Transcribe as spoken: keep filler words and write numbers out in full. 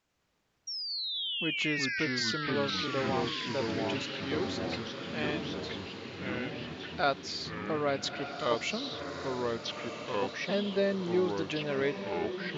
which is pretty similar to the one that we just used, and add a write script option, and then use the generate